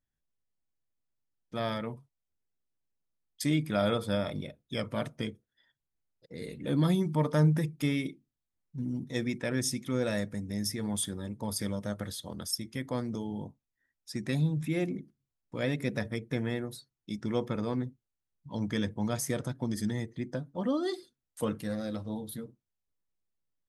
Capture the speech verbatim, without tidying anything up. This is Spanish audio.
Claro, sí, claro, o sea, y, y aparte, eh, lo más importante es que mm, evitar el ciclo de la dependencia emocional con hacia la otra persona. Así que cuando, si te es infiel, puede que te afecte menos y tú lo perdones, aunque les pongas ciertas condiciones estrictas, o no de cualquiera de las dos opciones.